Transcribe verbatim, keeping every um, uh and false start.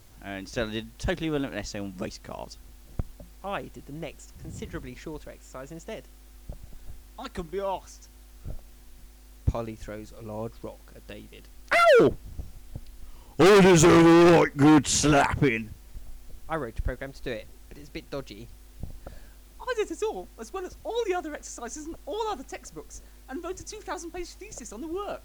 Uh, instead I did totally irrelevant essay on race cars. I did the next, considerably shorter exercise instead. I can be asked. Polly throws a large rock at David. Ow! I deserve a right good slapping. I wrote a programme to do it, but it's a bit dodgy. I did it all, as well as all the other exercises and all other textbooks, and wrote a two thousand page thesis on the work.